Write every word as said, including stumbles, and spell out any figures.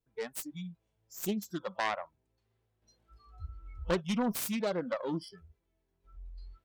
density sinks to the bottom. But you don't see that in the ocean.